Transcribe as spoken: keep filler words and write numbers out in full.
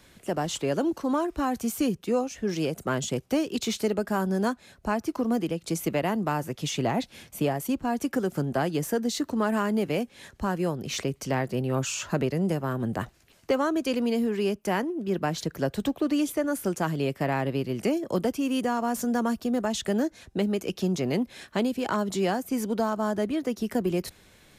Başlayalım. Kumar partisi diyor Hürriyet manşette. İçişleri Bakanlığı'na parti kurma dilekçesi veren bazı kişiler siyasi parti kılıfında yasa dışı kumarhane ve pavyon işlettiler deniyor haberin devamında. Devam edelim yine Hürriyet'ten bir başlıkla tutuklu değilse nasıl tahliye kararı verildi? Oda T V davasında mahkeme başkanı Mehmet Ekinci'nin Hanefi Avcı'ya siz bu davada bir dakika bile